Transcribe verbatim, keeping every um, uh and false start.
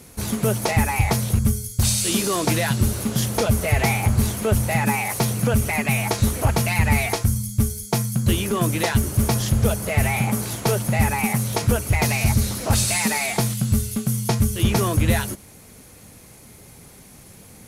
strut that ass. So you gonna get out and strut that ass, strut that ass, strut that ass, strut that ass. So you gonna get out and strut that ass, strut that ass, strut that ass, strut that ass. So you gonna get out.